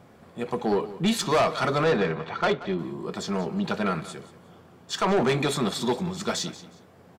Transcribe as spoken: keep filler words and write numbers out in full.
やっぱこうリスクは体の A であれば高いっていう私の見立てなんですよ。しかも勉強するのはすごく難しい。